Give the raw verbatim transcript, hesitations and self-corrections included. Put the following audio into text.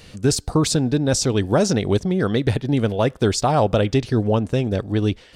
this person didn't necessarily resonate with me, or maybe I didn't even like their style, but I did hear one thing that really